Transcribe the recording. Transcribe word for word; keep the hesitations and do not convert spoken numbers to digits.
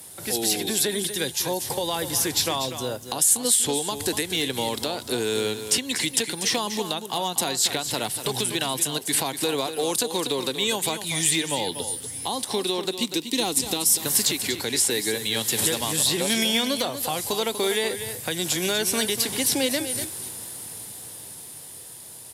Bir şekilde üzerine gitti ve çok kolay bir sıçra aldı. Aslında soğumak da demeyelim orada. Ee, Team Liquid takımı şu an bundan avantajlı çıkan taraf. dokuz bin altınlık bir farkları var. Orta koridorda minyon farkı yüz yirmi oldu. Alt koridorda Piglet birazcık daha sıkıntı çekiyor Kalista'ya göre minyon temizleme anlamında. yüz yirmi minyonu da fark olarak öyle hani cümle arasına geçip gitmeyelim.